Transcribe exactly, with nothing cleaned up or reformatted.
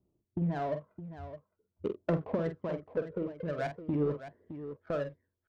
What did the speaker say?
you know, you know, of course, like quickly to the rescue first